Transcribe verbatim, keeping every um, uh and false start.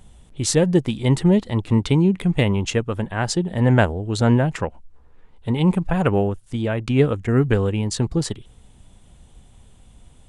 He said that the intimate and continued companionship of an acid and a metal was unnatural, and incompatible with the idea of durability and simplicity.